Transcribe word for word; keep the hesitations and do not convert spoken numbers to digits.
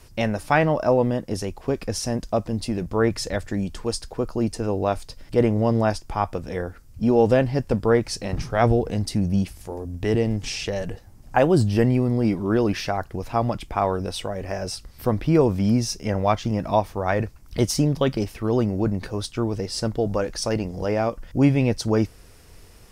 And the final element is a quick ascent up into the brakes after you twist quickly to the left, getting one last pop of air. You will then hit the brakes and travel into the Forbidden Shed. I was genuinely really shocked with how much power this ride has. From P O Vs and watching it off-ride, it seemed like a thrilling wooden coaster with a simple but exciting layout, weaving its way